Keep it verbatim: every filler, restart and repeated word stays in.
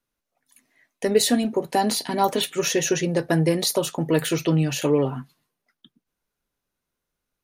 També són importants en altres processos independents dels complexos d'unió cel·lular.